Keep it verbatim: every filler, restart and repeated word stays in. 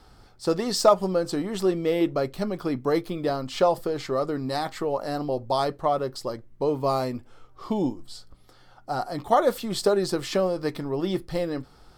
So these supplements are usually made by chemically breaking down shellfish or other natural animal byproducts like bovine hooves. Uh, and quite a few studies have shown that they can relieve pain. And